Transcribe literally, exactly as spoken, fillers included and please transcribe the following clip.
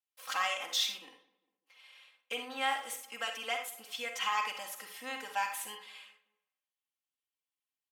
frei entschieden. In mir ist über die letzten vier Tage das Gefühl gewachsen,